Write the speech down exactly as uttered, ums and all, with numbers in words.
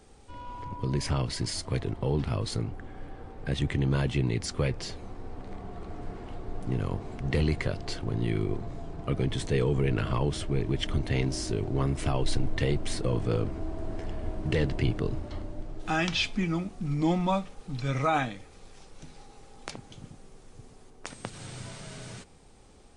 Well, this house is quite an old house, and as you can imagine, it's quite, you know, delicate when you are going to stay over in a house where, which contains uh, one thousand tapes of uh, dead people. Einspielung Nummer drei.